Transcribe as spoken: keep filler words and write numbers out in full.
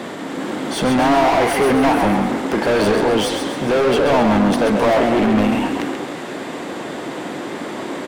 So now I fear nothing, because it was those omens that brought you to me.